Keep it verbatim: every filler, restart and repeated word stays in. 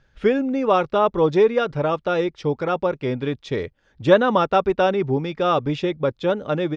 ફિલ્મની વાર્તા પ્રોજેરિયા ધરાવતા એક છોકરા પર કેન્દ્રિત છે, જેના માતાપિતાની ભૂમિકા અભિષેક બચ્ચન અને